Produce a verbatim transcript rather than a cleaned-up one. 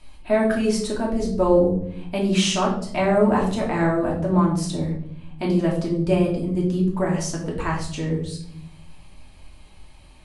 Heracles took up his bow, and he shot arrow after arrow at the monster, and he left him dead in the deep grass of the pastures.